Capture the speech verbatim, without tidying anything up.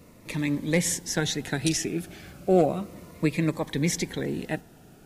Becoming less socially cohesive, or we can look optimistically at